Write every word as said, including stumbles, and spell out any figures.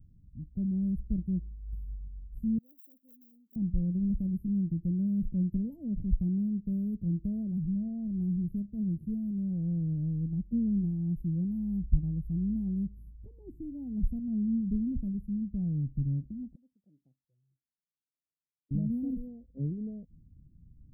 cómo es, porque si vos estás en un campo de un establecimiento y tenés controlado justamente con todas las normas, ¿no es cierto?, de higiene o vacunas y demás para los animales, ¿cómo llega la sarna de un, de un establecimiento a otro? ¿Cómo, cómo se contacta? La sarna ovina